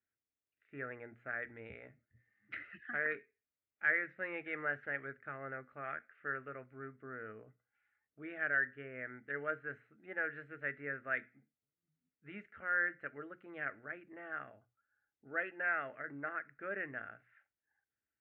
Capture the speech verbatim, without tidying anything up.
feeling inside me. I I was playing a game last night with Colin O'Clock for a little brew brew. We had our game. There was this, you know, just this idea of like, these cards that we're looking at right now, right now are not good enough.